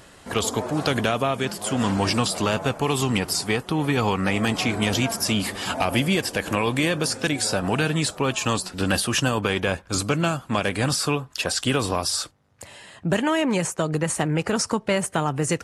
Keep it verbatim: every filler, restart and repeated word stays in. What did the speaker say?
Mikroskopů tak dává vědcům možnost lépe porozumět světu v jeho nejmenších měřídcích a vyvíjet technologie, bez kterých se moderní společnost dnes už neobejde. Z Brna Marek Hensl, Český rozhlas. Brno je město, kde se mikroskopie stala vizitkou